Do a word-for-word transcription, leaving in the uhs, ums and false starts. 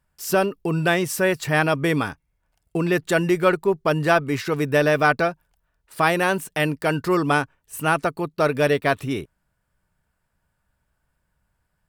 सन् उन्नाइस सय छयानब्बेमा उनले चण्डीगढको पन्जाब विश्वविद्यालयबाट फाइनान्स एन्ड कन्ट्रोलमा स्नातकोत्तर गरेका थिए।